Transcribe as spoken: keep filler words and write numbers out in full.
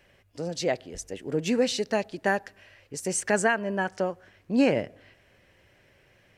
To znaczy, jaki jesteś? Urodziłeś się tak i tak? Jesteś skazany na to? Nie.